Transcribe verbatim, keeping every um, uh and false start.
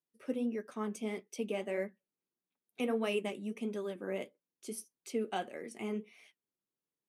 putting your content together in a way that you can deliver it just to others. And